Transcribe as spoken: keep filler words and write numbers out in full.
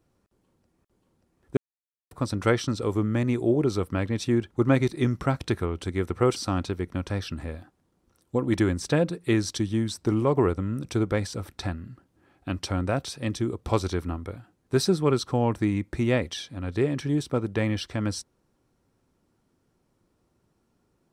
Concentrations over many orders of magnitude would make it impractical to give the proto-scientific notation here. What we do instead is to use the logarithm to the base of ten and turn that into a positive number. This is what is called the pH, an idea introduced by the Danish chemist